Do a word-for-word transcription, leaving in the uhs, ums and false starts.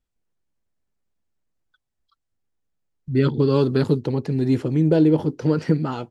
بياخد اه بياخد طماطم نضيفه. مين بقى اللي بياخد طماطم مع